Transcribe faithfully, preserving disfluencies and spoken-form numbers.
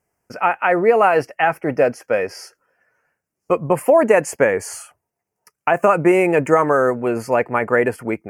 I, I realized after Dead Space, but before Dead Space, I thought being a drummer was like my greatest weakness.